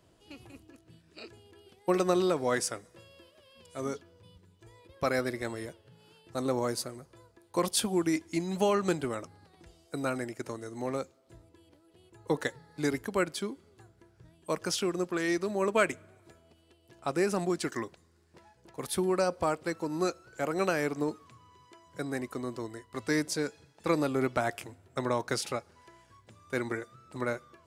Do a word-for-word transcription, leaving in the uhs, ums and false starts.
വളരെ നല്ല വോയിസാണ്, അത് പറയാതിരിക്കാൻ വയ്യ. നല്ല വോയിസാണ്. കുറച്ചുകൂടി ഇൻവോൾവ്മെൻറ്റ് വേണം എന്നാണ് എനിക്ക് തോന്നിയത്. മോള് ഓക്കെ ലിറിക്ക് പഠിച്ചു, ഓർക്കസ്ട്ര ഇവിടുന്ന് പ്ലേ ചെയ്തു, മോള് പാടി, അതേ സംഭവിച്ചിട്ടുള്ളൂ. കുറച്ചുകൂടെ ആ പാട്ടിലേക്ക് ഒന്ന് ഇറങ്ങണമായിരുന്നു എന്നെനിക്കൊന്നും തോന്നി. പ്രത്യേകിച്ച് ഇത്ര നല്ലൊരു ബാക്കിങ് നമ്മുടെ ഓർക്കസ്ട്ര തരുമ്പോൾ, നമ്മുടെ